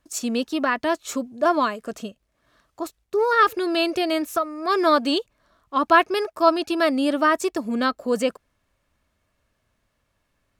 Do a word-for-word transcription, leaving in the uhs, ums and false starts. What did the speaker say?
छिमेकीबाट क्षुब्ध भएको थिएँ, कस्तो आफ्नो मेन्टेनेन्ससम्म नदिई अपार्टमेन्ट कमिटीमा निर्वाचित हुन खोजेको!